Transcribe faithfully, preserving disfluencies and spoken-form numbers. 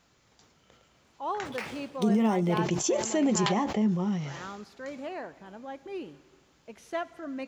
Генеральная репетиция на девятое мая.